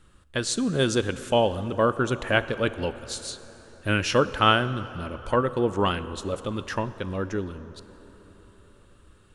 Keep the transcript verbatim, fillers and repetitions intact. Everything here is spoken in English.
As soon as it had fallen, the barkers attacked it like locusts, and in a short time not a particle of rind was left on the trunk and larger limbs.